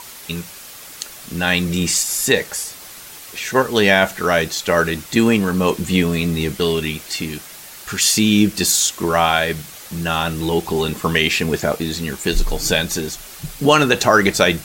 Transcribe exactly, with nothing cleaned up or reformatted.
ninety-six. Shortly after I'd started doing remote viewing, the ability to perceive, describe non-local information without using your physical senses, one of the targets I